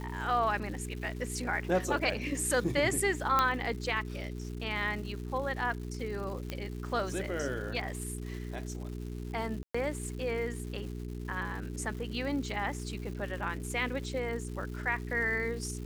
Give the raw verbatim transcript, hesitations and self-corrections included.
Oh, I'm going to skip it. It's too hard. That's okay. Okay, so this is on a jacket, and you pull it up to it, close Zipper. it. Yes. Excellent. And this is a um, something you ingest. You can put it on sandwiches or crackers.